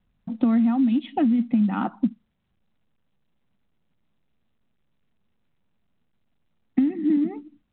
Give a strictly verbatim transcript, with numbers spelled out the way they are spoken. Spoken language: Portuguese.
O ator realmente fazia stand-up? Uhum.